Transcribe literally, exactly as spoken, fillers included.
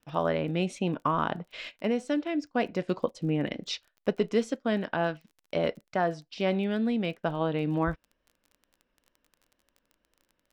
holiday may seem odd and is sometimes quite difficult to manage, but the discipline of it does genuinely make the holiday more